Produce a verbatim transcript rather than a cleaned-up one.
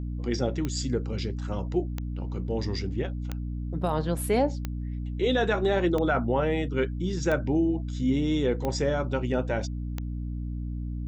On va présenter aussi le projet Trampo. Donc, bonjour Geneviève. Bonjour Serge. Et la dernière et non la moindre, Isabeau, qui est conseillère d'orientation.